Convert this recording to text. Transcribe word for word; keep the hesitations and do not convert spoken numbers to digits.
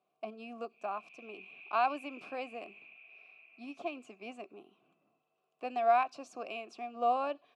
and you looked after me. I was in prison. You came to visit me. Then the righteous will answer him, Lord,